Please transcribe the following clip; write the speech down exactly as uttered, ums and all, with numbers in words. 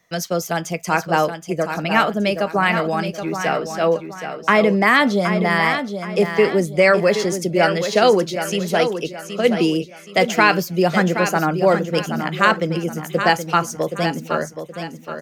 was posted on TikTok about on TikTok either coming about out with a makeup line or wanting to do so. So, so I'd imagine I'd that imagine if it was their wishes to be on the show, which it seems like it could be, that Travis would be one hundred percent on board with making that happen because it's the best possible thing for